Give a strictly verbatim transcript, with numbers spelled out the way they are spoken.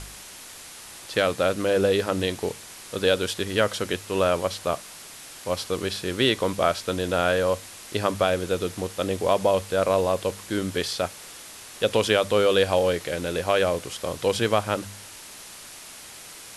sieltä, että meillä ei ihan niinku, no tietysti jaksokin tulee vasta, vasta vissiin viikon päästä, niin nämä ei ole ihan päivitetyt, mutta niinku About ja rallaa top kympissä. Ja tosiaan toi oli ihan oikein, eli hajautusta on tosi vähän.